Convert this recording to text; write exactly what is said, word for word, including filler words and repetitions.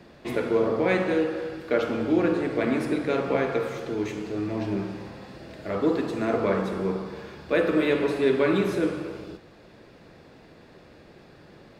Есть такой арбайты в каждом городе, по несколько арбайтов, что, в общем-то, можно работать и на арбайте. Вот. Поэтому я после больницы